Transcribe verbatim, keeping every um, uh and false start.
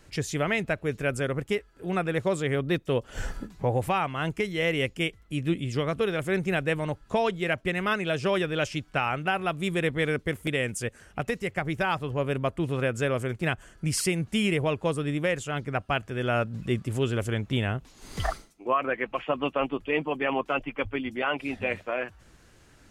successivamente a quel tre a zero, perché una delle cose che ho detto poco fa ma anche ieri è che i, i giocatori della Fiorentina devono cogliere a piene mani la gioia della città, andarla a vivere per, per Firenze. A te ti è capitato, dopo aver battuto tre a zero la Fiorentina, di sentire qualcosa di diverso anche da parte della, dei tifosi della Fiorentina? Guarda che è passato tanto tempo, abbiamo tanti capelli bianchi in testa, eh